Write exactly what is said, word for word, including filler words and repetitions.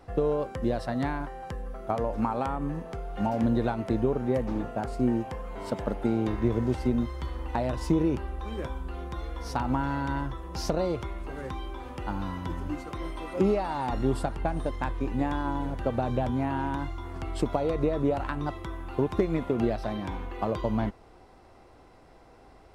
Itu biasanya kalau malam mau menjelang tidur dia dikasih seperti direbusin air sirih. Iya. Sama serai. Serai. Nah, iya, diusapkan ke kakinya, ke badannya, supaya dia biar anget. Rutin itu biasanya kalau pemain.